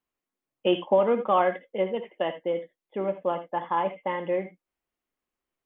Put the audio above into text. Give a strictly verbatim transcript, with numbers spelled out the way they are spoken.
A quarter guard is expected to reflect the high standards